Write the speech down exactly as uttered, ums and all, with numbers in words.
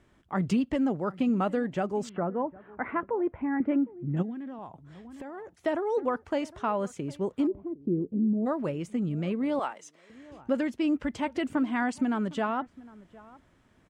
Are deep in the working mother juggle struggle, or happily parenting no one at all? Federal workplace policies will impact you in more ways than you may realize. Whether it's being protected from harassment on the job,